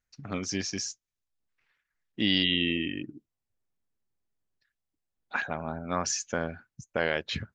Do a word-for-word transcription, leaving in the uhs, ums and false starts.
Ajá, sí, sí. s- Y... A la madre, no, sí está, está gacho.